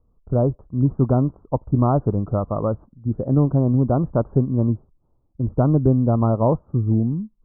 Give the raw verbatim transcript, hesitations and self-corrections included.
vielleicht nicht so ganz optimal für den Körper. Aber es, die Veränderung kann ja nur dann stattfinden, wenn ich imstande bin, da mal rauszuzoomen